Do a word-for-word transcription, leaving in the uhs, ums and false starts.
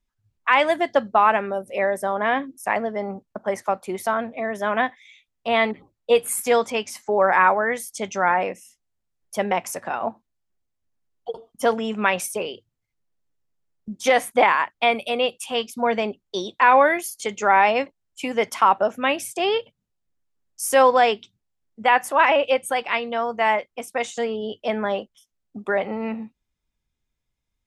I live at the bottom of Arizona. So I live in a place called Tucson, Arizona, and it still takes four hours to drive to Mexico to leave my state. Just that. And and it takes more than eight hours to drive to the top of my state. So like that's why it's like I know that especially in like Britain